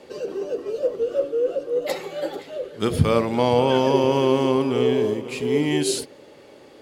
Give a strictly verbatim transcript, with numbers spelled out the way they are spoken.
به فرمان کیست